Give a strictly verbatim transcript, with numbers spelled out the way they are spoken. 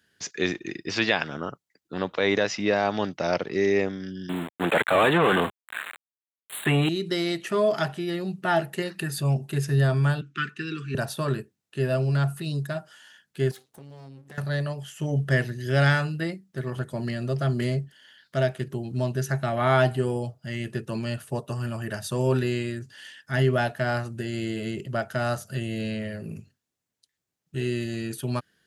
Es- es- eso ya no, ¿no? Uno puede ir así a montar, em, ¿Montar caballo o no? Sí, de hecho, aquí hay un parque que son, que se llama el Parque de los Girasoles. Queda una finca que es como un terreno súper grande. Te lo recomiendo también para que tú montes a caballo, eh, te tomes fotos en los girasoles. Hay vacas de vacas eh, eh,